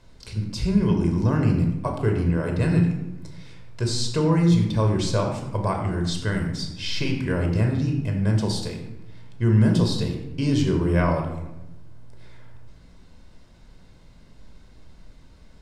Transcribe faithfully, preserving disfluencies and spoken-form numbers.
Continually learning and upgrading your identity. The stories you tell yourself about your experience shape your identity and mental state. Your mental state is your reality.